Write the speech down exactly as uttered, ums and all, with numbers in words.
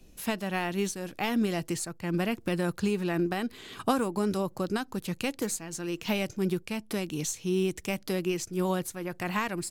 Federal Reserve elméleti szakemberek, például Clevelandben arról gondolkodnak, hogyha két százalék helyett mondjuk kettő egész hét, kettő egész nyolc vagy akár három